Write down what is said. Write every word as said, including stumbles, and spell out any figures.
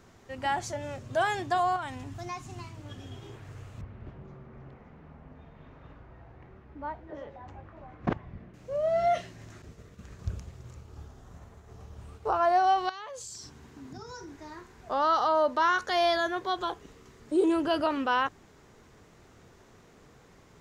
Gagasan, doon, doon. Punasin na mo. Bakit? Baka lumabas? Duwag ka? Oo, bakit? Ano pa ba? Yun yung gagamba?